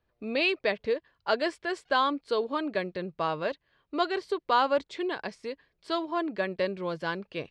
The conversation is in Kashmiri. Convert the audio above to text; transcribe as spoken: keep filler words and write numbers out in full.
مئی پیٹھٕ اگستس تام ژۄوہن گنٹن پاور مگر سُہ پاور چھُنہٕ اسہِ ژۄوہن گنٹن روزان کینٛہہ۔